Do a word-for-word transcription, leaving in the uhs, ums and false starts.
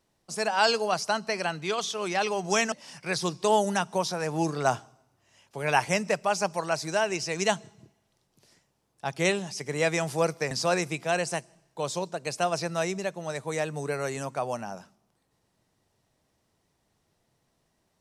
hacer algo bastante grandioso y algo bueno, resultó una cosa de burla. Porque la gente pasa por la ciudad y dice: mira, aquel se creía bien fuerte, empezó a edificar esa cosota que estaba haciendo ahí. Mira cómo dejó ya el mugrero y no acabó nada.